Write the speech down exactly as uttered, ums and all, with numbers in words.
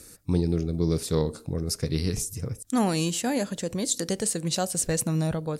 Мне нужно было все как можно скорее сделать. Ну, и еще я хочу отметить, что ты это совмещал со своей основной работой.